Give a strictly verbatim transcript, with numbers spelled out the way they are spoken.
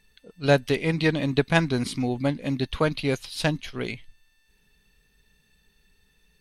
led the Indian independence movement in the twentieth century.